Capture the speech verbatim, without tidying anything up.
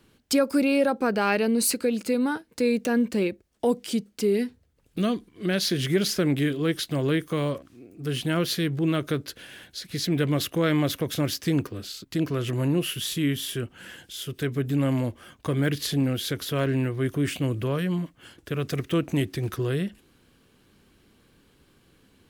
Tie, kurie yra padarę nusikaltimą, tai ten taip. O kiti? Na, mes išgirstamgi laiks nuo laiko, dažniausiai būna, kad, sakysim, demaskuojamas koks nors tinklas. Tinklas žmonių susijusių su taip vadinamu komerciniu seksualiniu vaikų išnaudojimu. Tai yra tarptautiniai tinklai.